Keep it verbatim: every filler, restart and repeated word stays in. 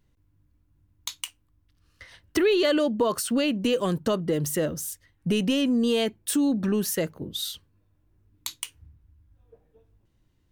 Three yellow box wey dey on top themselves, they dey near two blue circles.